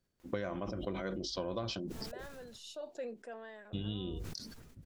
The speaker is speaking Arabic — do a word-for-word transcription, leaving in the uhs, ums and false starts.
دبي عامة كل حاجات مستوردة عشان نعمل شوبينج كمان. مم.